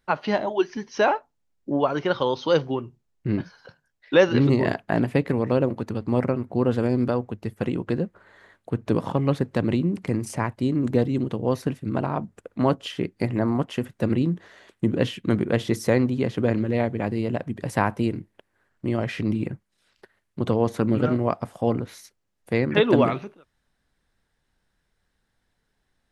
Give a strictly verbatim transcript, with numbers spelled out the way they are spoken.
العب فيها اول تلت ساعه، وبعد كده خلاص واقف جون. مم. لازق في لاني الجون. انا فاكر والله لما كنت بتمرن كوره زمان بقى وكنت في فريق وكده، كنت بخلص التمرين كان ساعتين جري متواصل في الملعب. ماتش احنا ماتش في التمرين مبيبقاش ما بيبقاش تسعين دقيقة شبه الملاعب العادية، لا بيبقى ساعتين، مية وعشرين دقيقة متواصل من غير ما لا، نوقف خالص. فاهم حلو التمرين؟ على فكره.